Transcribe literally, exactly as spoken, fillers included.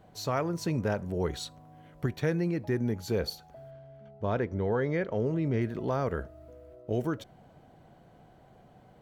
silencing that voice, pretending it didn't exist. But ignoring it only made it louder. Over time,